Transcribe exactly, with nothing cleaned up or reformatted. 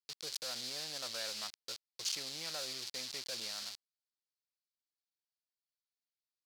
straniere nella Wehrmacht o si unì alla Resistenza italiana.